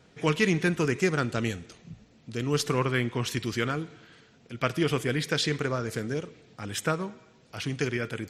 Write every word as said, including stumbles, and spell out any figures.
Cualquier intento de quebrantamiento de nuestro orden constitucional, el Partido Socialista siempre va a defender al Estado, a su integridad territorial.